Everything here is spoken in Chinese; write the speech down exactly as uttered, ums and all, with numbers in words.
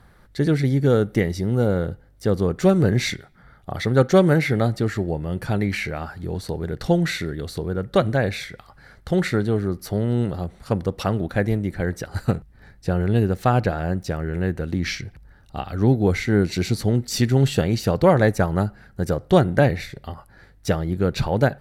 这就是一个典型的叫做专门史啊。什么叫专门史呢？就是我们看历史啊，有所谓的通史，有所谓的断代史啊。通史就是从啊恨不得盘古开天地开始讲，讲人类的发展，讲人类的历史啊。如果是只是从其中选一小段来讲呢，那叫断代史啊，讲一个朝代